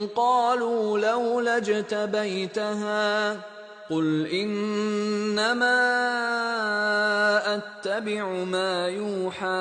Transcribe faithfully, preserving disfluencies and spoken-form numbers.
قالوا لولا اجتبيتها قل إنما أتبع ما يوحى